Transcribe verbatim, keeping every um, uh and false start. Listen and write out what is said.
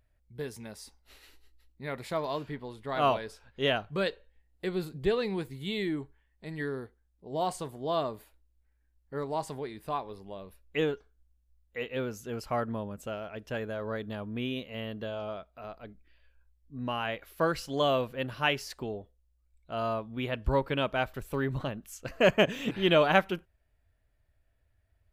business, you know, to shovel other people's driveways. Oh, yeah. But it was dealing with you and your loss of love, or loss of what you thought was love. It it, it was it was hard moments. Uh, I tell you that right now. Me and uh, uh, my first love in high school, uh, we had broken up after three months. You know, after